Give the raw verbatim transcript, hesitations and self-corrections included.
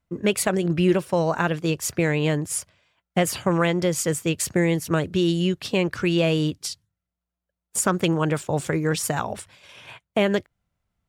make something beautiful out of the experience, as horrendous as the experience might be, you can create something wonderful for yourself. And the